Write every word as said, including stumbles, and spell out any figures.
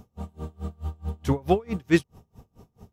To avoid visual